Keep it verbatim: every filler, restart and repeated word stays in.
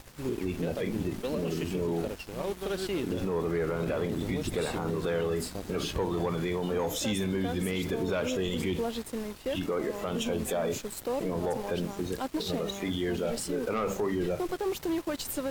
Yeah, I think there's no, there's no other way around it. I think it was good to get it handled early, and it was probably one of the only off-season moves they made that was actually any good. You got your franchise guy, you know, locked in for another three years after, another four years after.